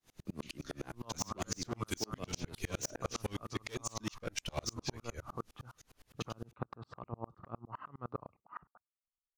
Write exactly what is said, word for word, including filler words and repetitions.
Das Verkehrs erfolgte gänzlich beim Straßenverkehr.